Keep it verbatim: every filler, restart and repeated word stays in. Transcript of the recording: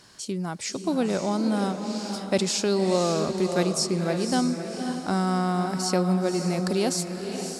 Сильно общупывали, он решил притвориться инвалидом, сел в инвалидное кресло.